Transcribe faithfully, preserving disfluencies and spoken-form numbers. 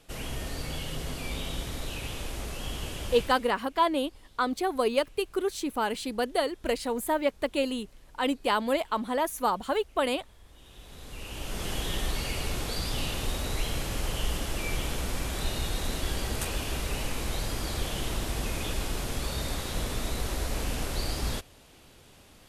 एका ग्राहकाने आमच्या वैयक्तिकृत शिफारशीबद्दल प्रशंसा व्यक्त केली आणि त्यामुळे आम्हाला स्वाभाविकपणे